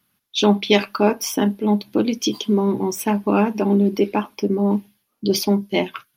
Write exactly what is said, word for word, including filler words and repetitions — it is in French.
Jean-Pierre Cot s'implante politiquement en Savoie dans le département de son père.